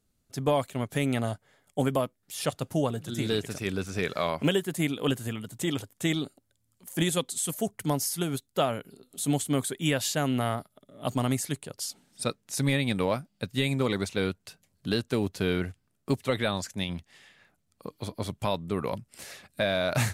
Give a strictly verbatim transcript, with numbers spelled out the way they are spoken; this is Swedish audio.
tillbaka de här pengarna om vi bara köttar på lite till. Lite liksom. till, lite till, ja. Men lite till och lite till och lite till och lite till. För det är ju så att så fort man slutar så måste man också erkänna att man har misslyckats. Så att, summeringen då, ett gäng dåliga beslut, lite otur, uppdrag granskning och, och så paddor då. Eh,